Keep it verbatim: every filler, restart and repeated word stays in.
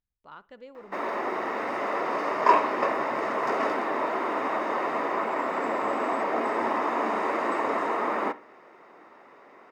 பார்க்கவே ஒரு